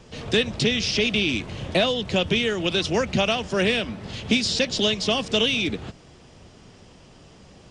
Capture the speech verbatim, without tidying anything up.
Then Tiz Shady. El Kabir with his work cut out for him. He's six lengths off the lead.